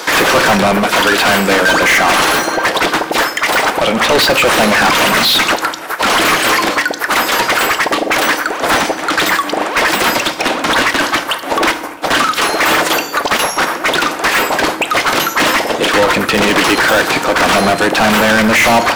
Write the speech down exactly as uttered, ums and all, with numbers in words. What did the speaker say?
to click on them every time they are in the shop. But until such a thing happens, it will continue to be correct to click on them every time they're in the shop.